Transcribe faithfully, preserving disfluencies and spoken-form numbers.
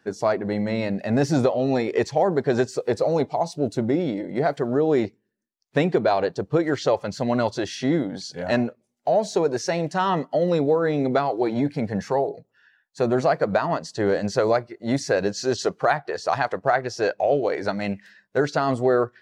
it's like to be me. And, and this is the only, it's hard because it's, it's only possible to be you. You have to really think about it, to put yourself in someone else's shoes. Yeah. And also at the same time, only worrying about what you can control. So there's like a balance to it. And so like you said, it's just a practice. I have to practice it always. I mean, there's times where